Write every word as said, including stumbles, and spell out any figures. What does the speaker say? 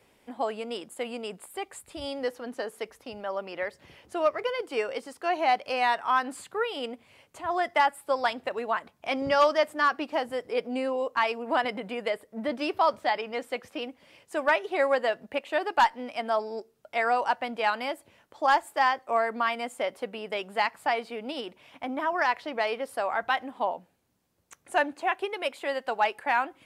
hole you need. So you need sixteen, this one says sixteen millimeters. So what we're going to do is just go ahead and on screen tell it that's the length that we want. And no, that's not because it, it knew I wanted to do this. The default setting is sixteen. So right here where the picture of the button and the arrow up and down is, plus that or minus it to be the exact size you need. And now we're actually ready to sew our buttonhole. So I'm checking to make sure that the white crown